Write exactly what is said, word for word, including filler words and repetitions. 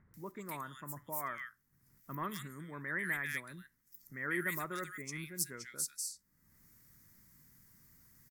looking on from afar, among whom were Mary Magdalene, Mary the mother of James and Joseph,